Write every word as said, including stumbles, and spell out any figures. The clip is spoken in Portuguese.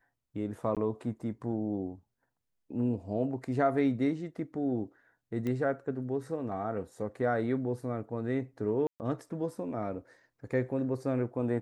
E ele falou que, tipo, um rombo que já veio desde, tipo, desde a época do Bolsonaro. Só que aí o Bolsonaro, quando entrou, antes do Bolsonaro. Só que aí quando o Bolsonaro, quando